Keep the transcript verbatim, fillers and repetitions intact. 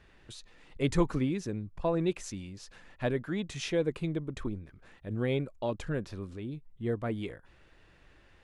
Eteocles and Polynices had agreed to share the kingdom between them and reign alternatively year by year.